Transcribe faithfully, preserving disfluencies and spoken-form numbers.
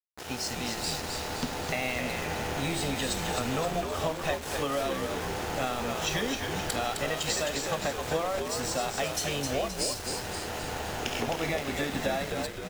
piece it is. And using just a normal compact fluoro um, tube, uh, energy saving compact fluoro, this is uh, eighteen watts. What we're going to do today is